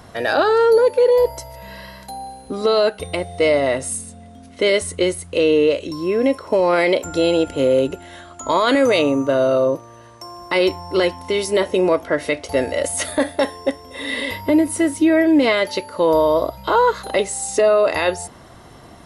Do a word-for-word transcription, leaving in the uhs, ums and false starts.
And oh, look at it. Look at this. This is a unicorn guinea pig on a rainbow. I like, there's nothing more perfect than this. And it says, "You're magical." Oh, I so absolutely